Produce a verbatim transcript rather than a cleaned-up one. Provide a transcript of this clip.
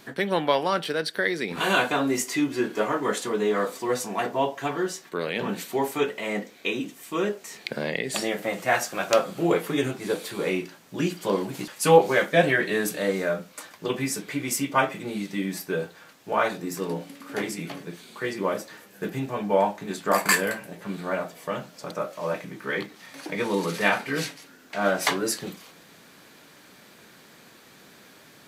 A ping pong ball launcher, that's crazy. I know, I found these tubes at the hardware store. They are fluorescent light bulb covers. Brilliant. One four foot and eight foot. Nice. And they are fantastic. And I thought, boy, if we could hook these up to a leaf blower, we could. So what we've got here is a uh, little piece of P V C pipe. You can use the Y's with these little crazy, the crazy Y's. The ping pong ball can just drop in there, and it comes right out the front. So I thought, oh, that could be great. I get a little adapter, uh, so this can